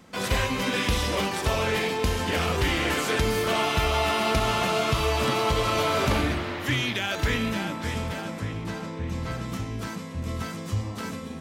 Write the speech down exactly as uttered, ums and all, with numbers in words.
Männlich und treu, ja wir sind frei. Wie der Wind.